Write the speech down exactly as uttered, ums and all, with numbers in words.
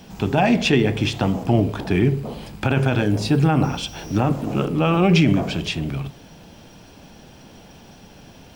to dajcie jakieś tam punkty, preferencje dla nas, dla, dla, dla rodzimych przedsiębiorców.